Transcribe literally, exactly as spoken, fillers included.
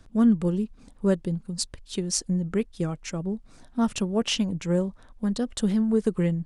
One bully, who had been conspicuous in the brickyard trouble, after watching a drill, went up to him with a grin.